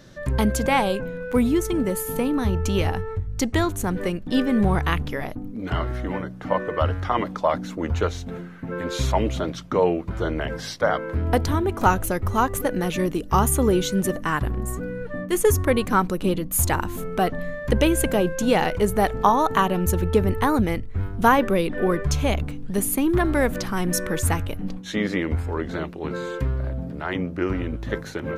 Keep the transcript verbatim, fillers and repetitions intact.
And today, we're using this same idea to build something even more accurate. Now, if you want to talk about atomic clocks, we just, in some sense, go the next step. Atomic clocks are clocks that measure the oscillations of atoms. This is pretty complicated stuff, but the basic idea is that all atoms of a given element vibrate or tick the same number of times per second. Cesium, for example, is at nine billion ticks in a